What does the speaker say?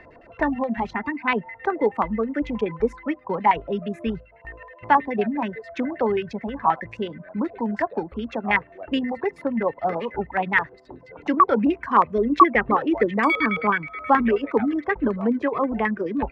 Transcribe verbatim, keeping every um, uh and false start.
Trong hôm hai mươi sáu tháng hai, trong cuộc phỏng vấn với chương trình This Week của đài A B C, vào thời điểm này, chúng tôi cho thấy họ thực hiện bước cung cấp vũ khí cho Nga vì mục đích xung đột ở Ukraine. Chúng tôi biết họ vẫn chưa gạt bỏ ý tưởng đó hoàn toàn và Mỹ cũng như các đồng minh châu Âu đang gửi một